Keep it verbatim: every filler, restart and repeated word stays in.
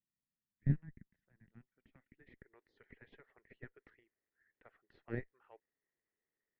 Ferner gibt es eine landwirtschaftlich genutzte Fläche von vier Betrieben, davon zwei im Hauptgebiet.